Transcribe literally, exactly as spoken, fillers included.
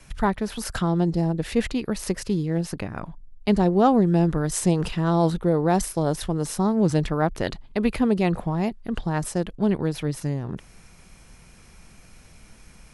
Practice was common down to fifty or sixty years ago, and I well remember seeing cows grow restless when the song was interrupted and become again quiet and placid when it was resumed.